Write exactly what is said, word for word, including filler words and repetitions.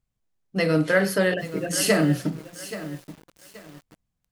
De control sobre la situación.